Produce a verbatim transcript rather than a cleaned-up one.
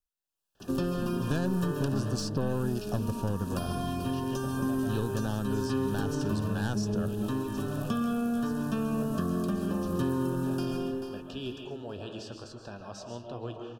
Then there was the story of the photograph. Yogananda's master's master. Mert két komoly hegyi szakasz után azt mondta, hogy